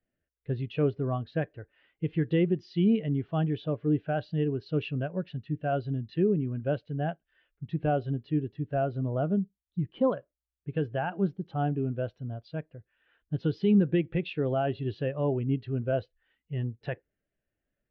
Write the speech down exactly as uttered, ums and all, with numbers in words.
because you chose the wrong sector. If you're David C. and you find yourself really fascinated with social networks in two thousand two and you invest in that from two thousand two to two thousand eleven, you kill it because that was the time to invest in that sector. And so seeing the big picture allows you to say, oh, we need to invest in tech